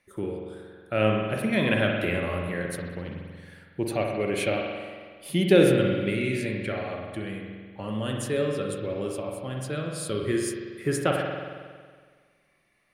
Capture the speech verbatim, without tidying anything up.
Cool. Um, I think I'm gonna have Dan on here at some point. We'll talk about his shop. He does an amazing job doing online sales as well as offline sales. So his his stuff